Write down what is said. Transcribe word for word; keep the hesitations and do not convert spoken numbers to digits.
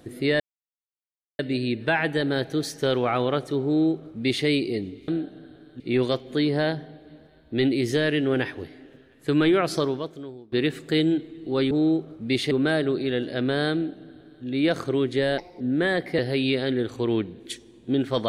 ثيابه بعدما تستر عورته بشيء يغطيها من إزار ونحوه، ثم يعصر بطنه برفق ويمال إلى الأمام ليخرج ما كهيئا للخروج من فضائه.